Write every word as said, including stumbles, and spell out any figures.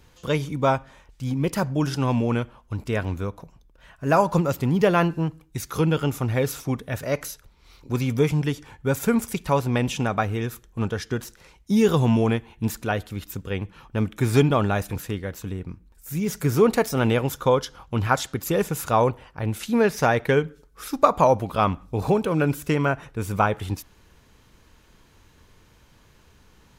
spreche ich über die metabolischen Hormone und deren Wirkung. Laura kommt aus den Niederlanden, ist Gründerin von Health Food F X, wo sie wöchentlich über fünfzigtausend Menschen dabei hilft und unterstützt, ihre Hormone ins Gleichgewicht zu bringen und damit gesünder und leistungsfähiger zu leben. Sie ist Gesundheits- und Ernährungscoach und hat speziell für Frauen ein Female Cycle Superpower-Programm rund um das Thema des weiblichen